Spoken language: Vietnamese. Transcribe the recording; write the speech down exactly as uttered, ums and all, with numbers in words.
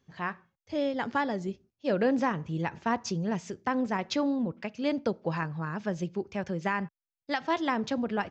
Khác. Thế lạm phát là gì? Hiểu đơn giản thì lạm phát chính là sự tăng giá chung một cách liên tục của hàng hóa và dịch vụ theo thời gian. Lạm phát làm cho một loại